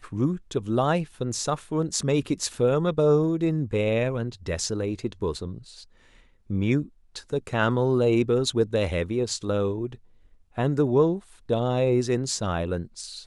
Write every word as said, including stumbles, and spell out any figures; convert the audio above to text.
root of life and sufferance, make its firm abode in bare and desolated bosoms. Mute the camel labours with the heaviest load, and the wolf dies in silence